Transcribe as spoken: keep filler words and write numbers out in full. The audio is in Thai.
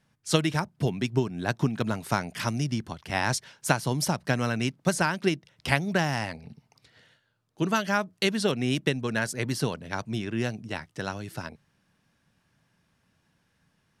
สวัสดีครับผมบิ๊กบุญและคุณกำลังฟังคำนี้ดีพอดแคสต์สะสมศัพท์กันวันละนิดภาษาอังกฤษแข็งแรงคุณฟังครับเอพิโซดนี้เป็นโบนัสเอพิโซดนะครับมีเรื่องอยากจะเล่าให้ฟัง